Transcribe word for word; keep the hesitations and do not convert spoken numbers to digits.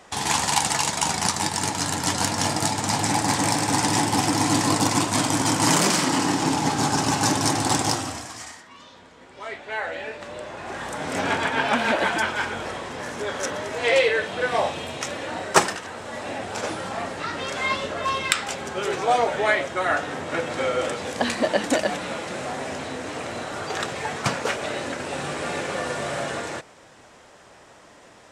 White car.